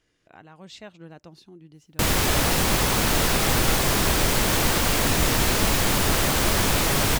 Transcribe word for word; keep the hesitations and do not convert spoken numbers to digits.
à la recherche de l'attention du décideur.